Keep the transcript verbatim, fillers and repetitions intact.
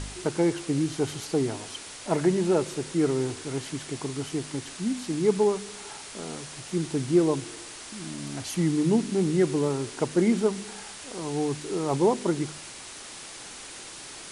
такая экспедиция состоялась. Организация первой российской кругосветной экспедиции не была каким-то делом сиюминутным, не было капризом, вот, а была продиктована